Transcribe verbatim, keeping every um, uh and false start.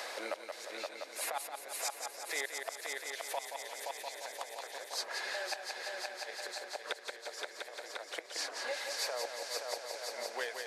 So, so with